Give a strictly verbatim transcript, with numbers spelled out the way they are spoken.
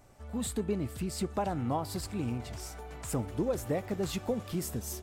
Custo-benefício para nossos clientes. São duas décadas de conquistas.